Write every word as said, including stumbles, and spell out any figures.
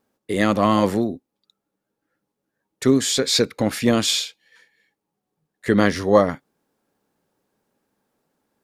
et entre en vous tous cette confiance que ma joie